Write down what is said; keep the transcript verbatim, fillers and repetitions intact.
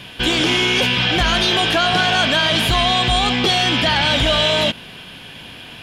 何も変わらない